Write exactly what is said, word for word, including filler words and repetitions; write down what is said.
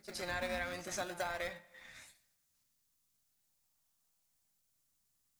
cucinare veramente salutare.